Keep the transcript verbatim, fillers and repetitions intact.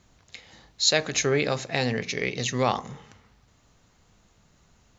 Secretary of Energy is wrong.